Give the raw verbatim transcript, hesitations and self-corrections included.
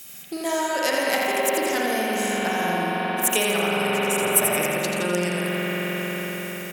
No, I mean, I think it's becoming, um, it's gaining a lot of interest, let's say, particularly in